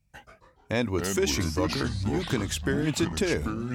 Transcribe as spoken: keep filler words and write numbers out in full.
And with Fishing Booker, you can experience it too.